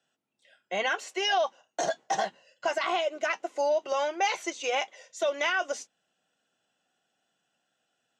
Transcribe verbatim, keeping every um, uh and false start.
And I'm still, because I hadn't got the full-blown message yet. So now the